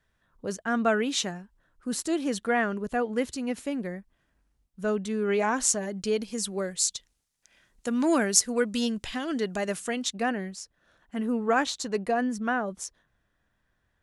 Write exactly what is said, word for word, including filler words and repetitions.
was Ambarisha, who stood his ground without lifting a finger, though Duryasa did his worst. The Moors, who were being pounded by the French gunners, and who rushed to the guns' mouths,